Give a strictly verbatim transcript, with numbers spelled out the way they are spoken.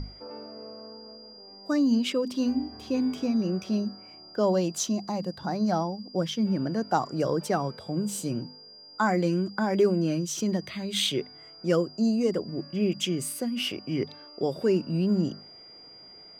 欢迎收听天天聆听，各位亲爱的团友，我是你们的导游，叫同行。二零二六年新的开始，由一月的五日至三十日，我会与你